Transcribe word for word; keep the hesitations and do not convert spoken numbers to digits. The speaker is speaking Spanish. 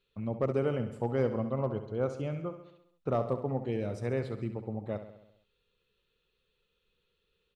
no perder el enfoque de pronto en lo que estoy haciendo, trato como que de hacer eso, tipo como que